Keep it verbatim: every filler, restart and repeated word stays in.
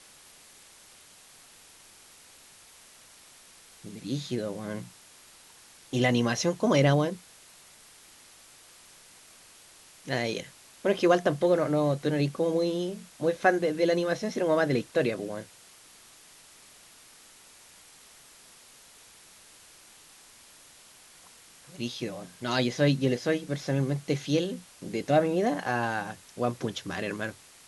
Brígido, weón. ¿Y la animación cómo era, weón? Ah, ya. Bueno, es que igual tampoco no, no, tú no eres como muy, muy fan de, de la animación, sino como más de la historia, pues, weón. Brígido, weón. No, yo soy, yo le soy personalmente fiel de toda mi vida a One Punch Man, hermano.